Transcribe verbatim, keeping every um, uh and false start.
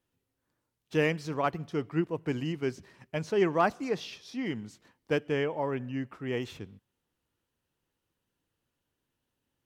James is writing to a group of believers, and so he rightly assumes that they are a new creation.